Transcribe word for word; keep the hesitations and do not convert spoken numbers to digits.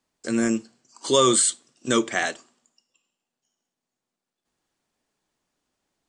and then close Notepad.